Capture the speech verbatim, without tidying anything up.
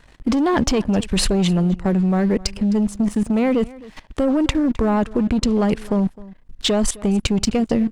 It did not take much persuasion on the part of Margaret to convince Missus Meredith that a winter abroad would be delightful, just they two together.